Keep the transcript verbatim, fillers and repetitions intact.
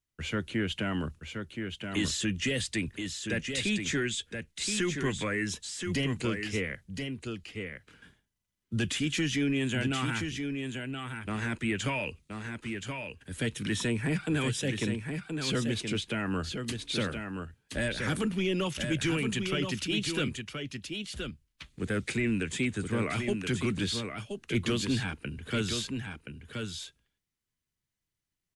Sir Keir Starmer, Sir Keir Starmer is suggesting, is suggesting that teachers, that teachers supervise, supervise dental care. Dental care. The teachers' unions are the not teachers' happy. unions are not happy. Not happy at all. Not happy at all. Effectively saying, hang on now a second, saying, hang on now Sir a second. Mister Starmer, Sir Mister Sir. Starmer, uh, Sir. haven't we enough to be uh, doing to try to teach them? To try to teach them. Without cleaning their teeth as Without well. I hope to goodness well. I hope to it goodness doesn't happen because it doesn't happen because.